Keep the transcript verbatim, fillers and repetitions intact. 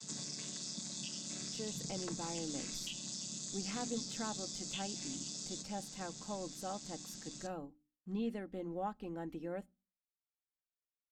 and environments. We haven't traveled to Titan to test how cold Zaltex could go, neither been walking on the Earth